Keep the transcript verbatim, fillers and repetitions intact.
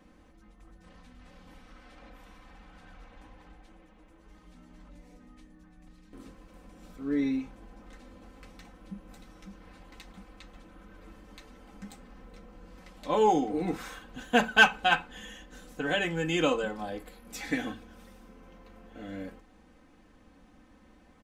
Three. Oh! Oof. Threading the needle there, Mike. Damn. Alright.